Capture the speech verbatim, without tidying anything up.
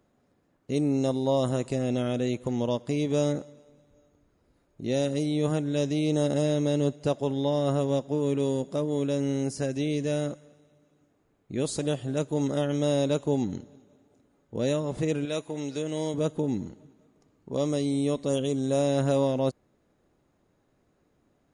إن الله كان عليكم رقيبا يا أيها الذين آمنوا اتقوا الله وقولوا قولا سديدا يصلح لكم أعمالكم ويغفر لكم ذنوبكم ومن يطع الله ورسوله